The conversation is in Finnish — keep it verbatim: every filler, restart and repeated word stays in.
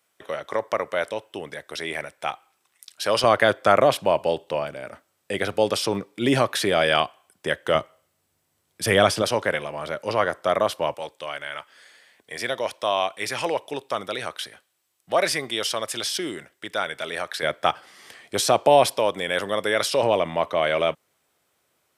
ja kroppa rupeaa tottuun, tiedätkö, siihen, että se osaa käyttää rasvaa polttoaineena, eikä se polta sun lihaksia ja, tiedätkö, se ei elä sillä sokerilla, vaan se osaa käyttää rasvaa polttoaineena, niin siinä kohtaa ei se halua kuluttaa niitä lihaksia. Varsinkin, jos sä annat sille syyn pitää niitä lihaksia, että jos sä paastoot, niin ei sun kannata jäädä sohvalle makaa ja ole